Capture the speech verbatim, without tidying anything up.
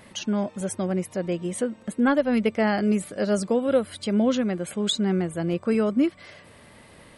засновани стратегии. Надевам и дека низ разговоров ќе можеме да слушнеме за некои од нив.